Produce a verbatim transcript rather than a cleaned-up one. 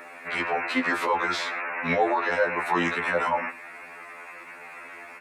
Keep, keep your focus. More work ahead before you can head home.